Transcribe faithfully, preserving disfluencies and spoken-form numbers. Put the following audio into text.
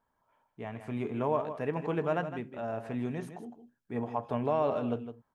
يعني في اليو... اللي هو تقريبا كل بلد بيبقى في اليونسكو بيبقوا حاطين لها ال